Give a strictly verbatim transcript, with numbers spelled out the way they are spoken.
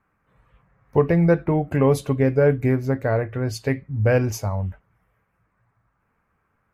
Putting the two close together gives a characteristic "bell" sound.